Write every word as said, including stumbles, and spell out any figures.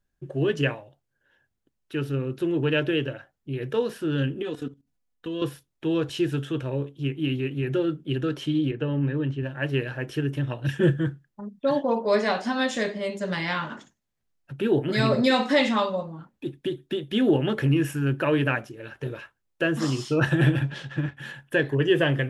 国脚，就是中国国家队的，也都是六十多多七十出头，也也也也都也都踢，也都没问题的，而且还踢得挺好的，中国国脚他们水平怎么样啊？比我们你有肯定你有碰上过吗？比比比比我们肯定是高一大截了，对吧？但是你说在国际上可能